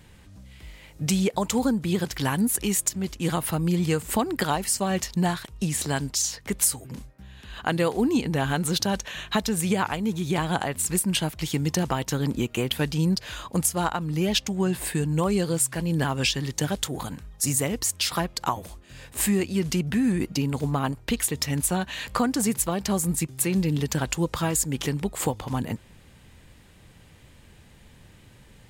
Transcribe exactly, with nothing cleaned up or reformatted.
Die Autorin Berit Glanz ist mit ihrer Familie von Greifswald nach Island gezogen. An der Uni in der Hansestadt hatte sie ja einige Jahre als wissenschaftliche Mitarbeiterin ihr Geld verdient, und zwar am Lehrstuhl für neuere skandinavische Literaturen. Sie selbst schreibt auch. Für ihr Debüt, den Roman Pixeltänzer, konnte sie zweitausendsiebzehn den Literaturpreis Mecklenburg-Vorpommern entdecken.